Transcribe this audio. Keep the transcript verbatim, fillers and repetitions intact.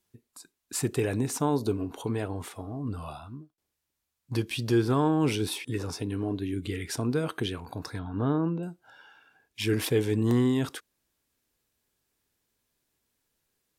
C'était la naissance de mon premier enfant, Noam. Depuis deux ans, je suis les enseignements de Yogi Alexander que j'ai rencontré en Inde. Je le fais venir